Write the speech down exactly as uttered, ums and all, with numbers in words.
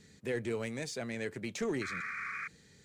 they're doing this. I mean, there could be two reasons.